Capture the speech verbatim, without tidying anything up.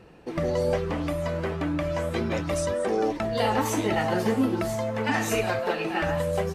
La base de datos de virus ha sido actualizada.